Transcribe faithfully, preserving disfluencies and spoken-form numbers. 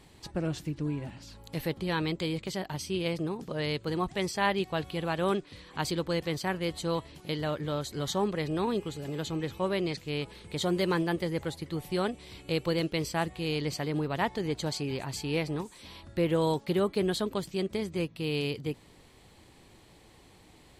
prostituidas. Efectivamente, y es que así es, ¿no? Podemos pensar, y cualquier varón así lo puede pensar, de hecho los, los hombres, ¿no? Incluso también los hombres jóvenes que, que son demandantes de prostitución eh, pueden pensar que les sale muy barato, y de hecho así, así es, ¿no? Pero creo que no son conscientes de que... De